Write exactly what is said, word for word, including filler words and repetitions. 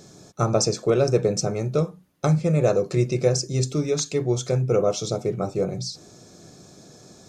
Ambas escuelas de pensamiento han generado críticas y estudios que buscan probar sus afirmaciones.